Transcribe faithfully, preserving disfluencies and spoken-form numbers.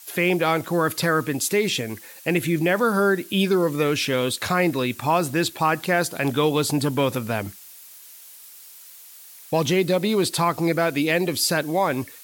famed encore of Terrapin Station. And if you've never heard either of those shows, kindly pause this podcast and go listen to both of them. While J W is talking about the end of set one,